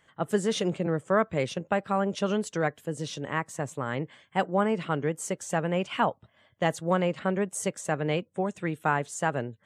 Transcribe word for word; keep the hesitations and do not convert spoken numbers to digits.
A physician can refer a patient by calling Children's Direct Physician Access Line at one eight hundred, six seven eight, HELP. That's one eight hundred, six seven eight, four three five seven.